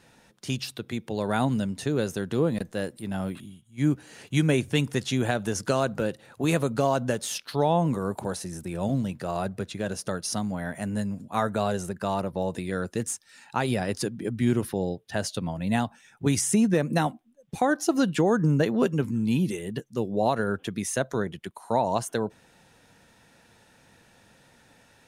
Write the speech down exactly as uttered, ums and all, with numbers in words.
teach the people around them too as they're doing it that, you know, you you may think that you have this God, but we have a God that's stronger. Of course, he's the only God, but you got to start somewhere. And then our God is the God of all the earth. It's, uh, yeah, it's a, a beautiful testimony. Now, we see them. Now, parts of the Jordan, they wouldn't have needed the water to be separated to cross. There were